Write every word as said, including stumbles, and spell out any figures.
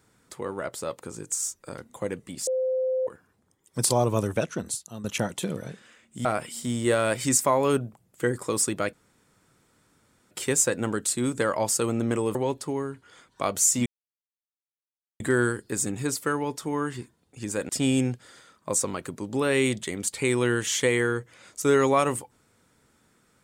to where it wraps up because it's uh, quite a beast. It's a lot of other veterans on the chart too, right? Yeah, he uh, he's followed very closely by Kiss at number two. They're also in the middle of the farewell tour. Bob Seger is in his farewell tour. He, he's at nineteen. Also Michael Bublé, James Taylor, Cher. So there are a lot of